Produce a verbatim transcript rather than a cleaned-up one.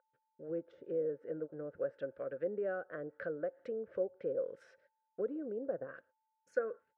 which is in the northwestern part of India, and collecting folk tales. What do you mean by that? So